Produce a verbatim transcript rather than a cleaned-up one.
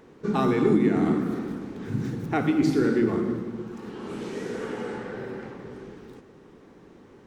Hallelujah. Happy Easter, everyone.